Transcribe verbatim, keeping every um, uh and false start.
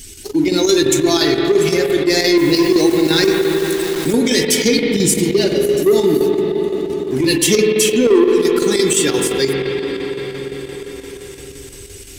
We're going to let it dry a good half a day, maybe overnight. And we're going to tape these together, film them. We're going to tape two in a clamshell space.